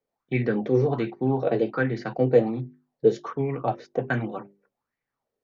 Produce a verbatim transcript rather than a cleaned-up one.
Il donne toujours des cours à l'école de sa compagnie, The School of Steppenwolf.